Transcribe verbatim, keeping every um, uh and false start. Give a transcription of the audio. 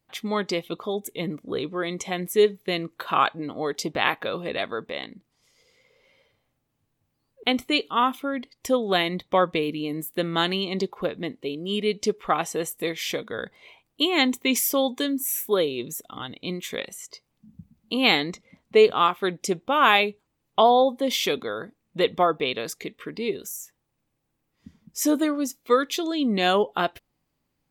much more difficult and labor-intensive than cotton or tobacco had ever been. And they offered to lend Barbadians the money and equipment they needed to process their sugar, and they sold them slaves on interest. And they offered to buy all the sugar that Barbados could produce. So there was virtually no up